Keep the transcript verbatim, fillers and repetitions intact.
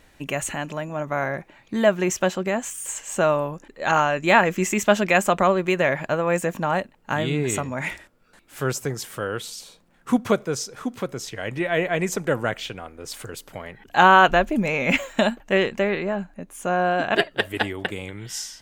guest handling one of our lovely special guests. So uh yeah, if you see special guests, I'll probably be there. Otherwise, if not, I'm yeah. somewhere. First things first, who put this who put this here? I, I I need some direction on this first point. Uh that'd be me. there there yeah it's uh I don't... video games.